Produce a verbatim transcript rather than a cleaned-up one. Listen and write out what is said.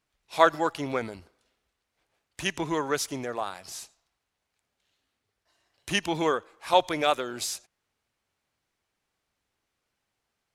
hardworking women, people who are risking their lives, people who are helping others